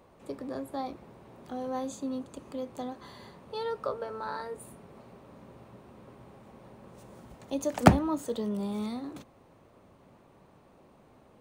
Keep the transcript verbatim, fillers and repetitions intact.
来てください。お祝いしに来てくれたら喜べます。えちょっとメモするね。